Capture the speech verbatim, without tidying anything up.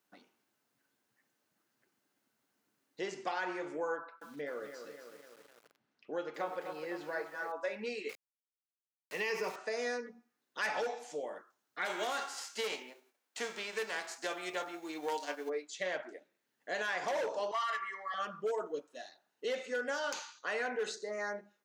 His body of work merits it. Where the company is right now, they need it. And as a fan, I hope for it. I want Sting to be the next W W E World Heavyweight Champion. And I hope a lot of you are on board with that. If you're not, I understand.